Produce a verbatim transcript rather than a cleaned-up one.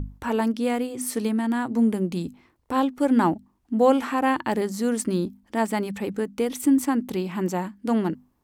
फालांगियारि सुलेमानआ बुंदों दि पालफोरनाव बलहारा आरो जुर्जनि राजानिफ्रायबो देरसिन सान्थ्रि हानजा दंमोन।